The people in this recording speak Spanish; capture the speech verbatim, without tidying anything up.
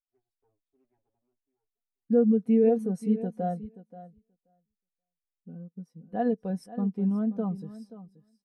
Los multiversos, sí, total. Claro que sí. Dale, pues, continúa entonces.